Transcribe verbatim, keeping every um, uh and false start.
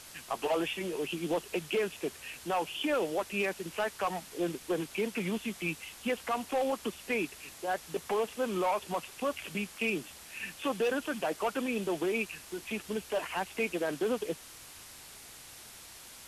abolishing, or he was against it. Now here, what he has in fact come, when, when it came to U C P, he has come forward to state that the personal laws must first be changed. So there is a dichotomy in the way the Chief Minister has stated, and this is